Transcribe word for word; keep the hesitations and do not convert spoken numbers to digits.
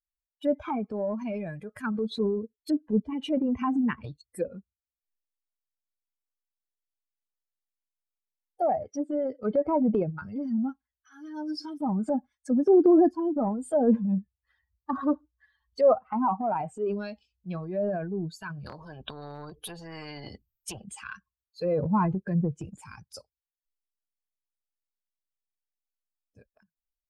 就太多黑人就看不出，就不太确定他是哪一个。对，就是我就开始脸盲，就想说啊，那是穿粉红色，怎么这么多个穿粉红色的？然后就还好，后来是因为纽约的路上有很多就是警察，所以我后来就跟着警察走。对吧？